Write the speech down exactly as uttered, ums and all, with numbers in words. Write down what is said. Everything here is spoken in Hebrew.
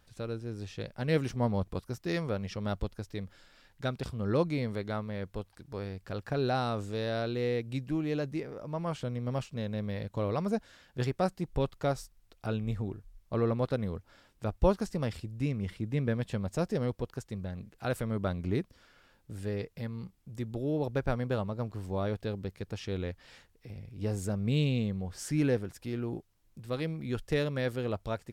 הצד הזה זה שאני אוהב לשמוע מאוד פודקאסטים, ואני שומע פודקאסטים גם טכנולוגיים וגם פודק... כלכלה ועל גידול ילדים, ממש, אני ממש נהנה מכל העולם הזה, וחיפשתי פודקאסט על ניהול, על עולמות הניהול. והפודקאסטים היחידים, יחידים באמת שמצאתי, הם היו פודקאסטים, באנג... א', הם היו באנגלית, והם דיברו הרבה פעמים ברמה גם גבוהה יותר בקטע של אה, יזמים או C-levels, כאילו דברים יותר מעבר לפרקטיקה,